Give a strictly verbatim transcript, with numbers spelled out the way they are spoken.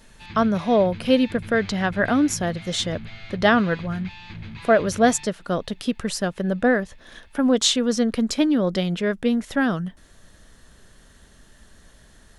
On the whole, Katy preferred to have her own side of the ship, the downward one, for it was less difficult to keep herself in the berth, from which she was in continual danger of being thrown.